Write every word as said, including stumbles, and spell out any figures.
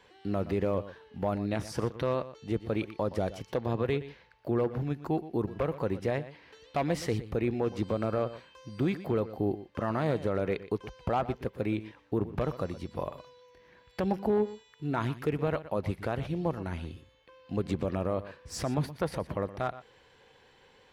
ନଦୀର ବନ୍ୟା ସ୍ରୋତ ଯେପରି ଅଯାଚିତ ଭାବରେ କୂଳଭୂମିକୁ ଉର୍ବର କରିଯାଏ, ତମେ ସେହିପରି ମୋ ଜୀବନର ଦୁଇ କୂଳକୁ ପ୍ରଣୟ ଜଳରେ ଉତ୍ପ୍ଳାବିତ କରି ଉର୍ବର କରିଯିବ। ତୁମକୁ ନାହିଁ କରିବାର ଅଧିକାର ହିଁ ମୋର ନାହିଁ। ମୋ ଜୀବନର ସମସ୍ତ ସଫଳତା